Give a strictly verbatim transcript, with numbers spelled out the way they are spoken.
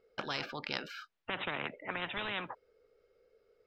life will give. That's right. I mean, it's really important